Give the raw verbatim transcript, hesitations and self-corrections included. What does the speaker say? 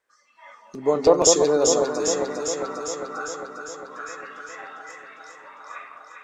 Il buon giorno si vede da solo.